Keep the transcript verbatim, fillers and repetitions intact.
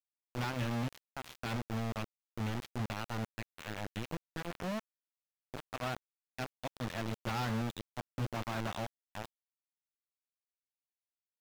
lange nicht verstanden, was die Menschen daran eigentlich erleben könnten. Aber ganz offen ehrlich sagen, ich habe mittlerweile auch